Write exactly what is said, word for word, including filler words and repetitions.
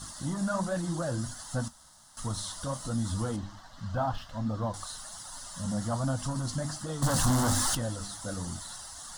You know very well that was stopped on his way, dashed on the rocks, and the governor told us next day that we were careless fellows.